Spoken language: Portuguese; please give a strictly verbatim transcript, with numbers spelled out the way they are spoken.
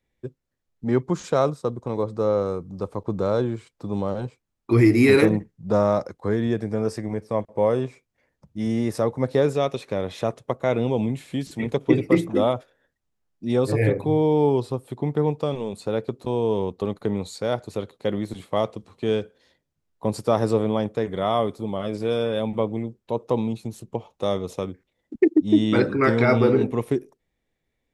meio puxado, sabe, com o negócio da, da faculdade e tudo mais. Correria, né? Tentando dar correria, tentando dar seguimento numa pós. E sabe como é que é exatas, cara? Chato pra caramba, muito difícil, muita coisa pra estudar. E eu só É, fico, só fico me perguntando, será que eu tô, tô no caminho certo? Será que eu quero isso de fato? Porque quando você tá resolvendo lá integral e tudo mais, é, é um bagulho totalmente insuportável, sabe? parece que E não tem acaba, um, um né? profe...